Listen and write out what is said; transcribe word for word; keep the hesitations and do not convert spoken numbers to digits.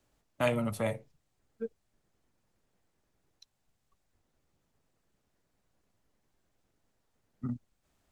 ايوه انا فاهم.